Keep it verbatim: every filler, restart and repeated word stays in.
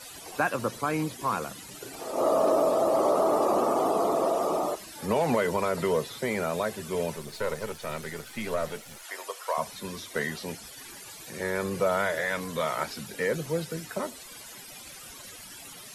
that of the plane's pilot. Normally, when I do a scene, I like to go onto the set ahead of time to get a feel of it, and feel the props and the space, and and uh, and uh, I said, Ed, where's the cut?